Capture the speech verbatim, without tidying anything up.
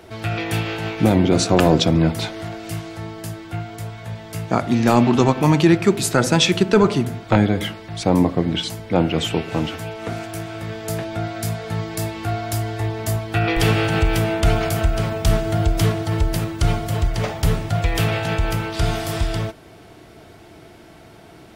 Ben biraz hava alacağım Nihat. Ya illa burada bakmama gerek yok. İstersen şirkette bakayım. Hayır hayır. Sen bakabilirsin. Ben biraz soluklanacağım.